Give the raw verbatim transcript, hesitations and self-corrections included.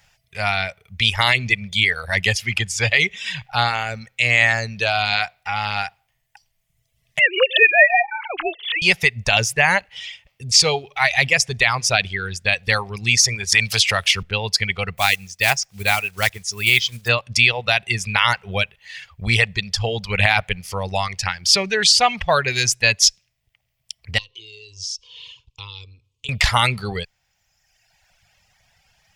uh, behind in gear, I guess we could say. Um, and uh, uh, if it does that, so I, I guess the downside here is that they're releasing this infrastructure bill. It's going to go to Biden's desk without a reconciliation deal. That is not what we had been told would happen for a long time. So there's some part of this that's that is um, incongruous.